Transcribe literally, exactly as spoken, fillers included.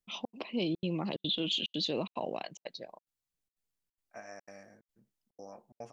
好配音吗？还是就只是觉得好玩才这样？哎，我模仿